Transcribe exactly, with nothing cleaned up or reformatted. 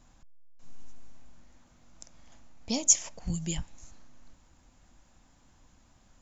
пять в кубе